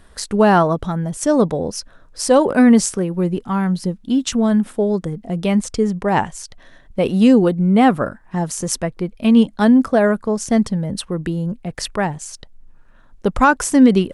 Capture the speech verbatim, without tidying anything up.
dwell upon the syllables, so earnestly were the arms of each one folded against his breast, that you would never have suspected any unclerical sentiments were being expressed. The proximity